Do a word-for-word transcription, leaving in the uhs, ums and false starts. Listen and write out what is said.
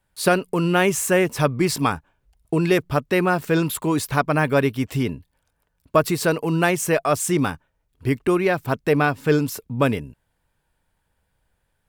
सन् उन्नाइस सय छब्बिसमा उनले फत्तेमा फिल्म्सको स्थापना गरेकी थिइन्, पछि सन् उन्नाइस सय अस्सीमा भिक्टोरिया फत्तेमा फिल्म्स बनिन्।